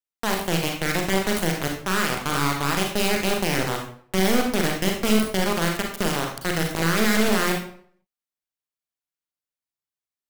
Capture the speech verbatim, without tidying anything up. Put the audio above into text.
Pulsating thirty temperatures with fire on all body care and variable. Manual to the fifteen spittle electric tool for just nine ninety-nine.